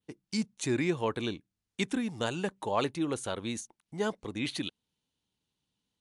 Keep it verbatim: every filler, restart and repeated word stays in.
ഈ ചെറിയ ഹോട്ടലിൽ ഇത്രയും നല്ല ക്വാളിറ്റിയുള്ള സർവീസ് ഞാൻ പ്രതീക്ഷിച്ചില്ല.